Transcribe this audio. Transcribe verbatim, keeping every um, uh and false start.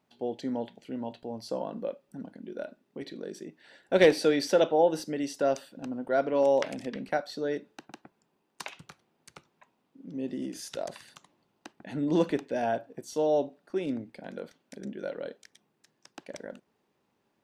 multiple, two multiple, three multiple, and so on, but I'm not going to do that. Way too lazy. Okay, so you set up all this MIDI stuff. I'm going to grab it all and hit encapsulate. MIDI stuff. And look at that. It's all clean, kind of. I didn't do that right. Okay, I grab it.